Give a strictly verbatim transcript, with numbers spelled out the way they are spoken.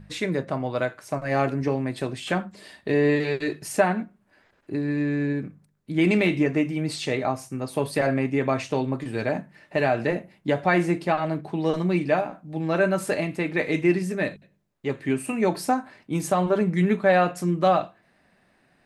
Şimdi tam olarak sana yardımcı olmaya çalışacağım. Ee, sen e, yeni medya dediğimiz şey aslında sosyal medya başta olmak üzere herhalde yapay zekanın kullanımıyla bunlara nasıl entegre ederiz mi yapıyorsun, yoksa insanların günlük hayatında